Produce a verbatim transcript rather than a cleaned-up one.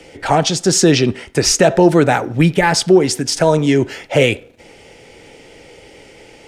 Conscious decision to step over that weak ass voice that's telling you, hey,